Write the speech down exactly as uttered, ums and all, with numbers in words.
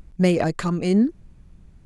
May I come in?